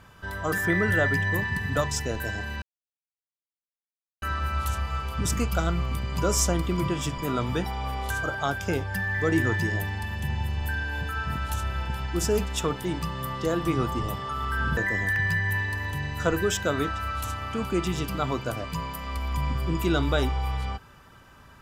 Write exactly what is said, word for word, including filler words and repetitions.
और female rabbit को docs कहते हैं। उसके कान दस सेंटीमीटर जितने लंबे और आंखें बड़ी होती हैं। उसे एक छोटी टेल भी होती है कहते हैं। खरगोश का वेट टू केजी जितना होता है। उनकी लंबाई